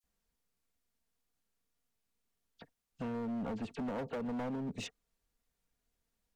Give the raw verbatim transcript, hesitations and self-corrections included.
Ähm, also ich bin auch deiner Meinung, ich